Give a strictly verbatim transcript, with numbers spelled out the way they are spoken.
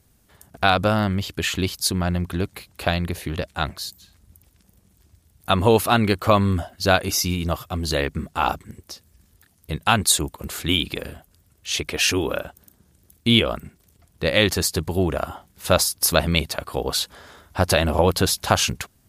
Aber mich beschlich zu meinem Glück kein Gefühl der Angst. Am Hof angekommen, sah ich sie noch am selben Abend. In Anzug und Fliege, schicke Schuhe. Ion, der älteste Bruder, fast zwei Meter groß, hatte ein rotes Taschentuch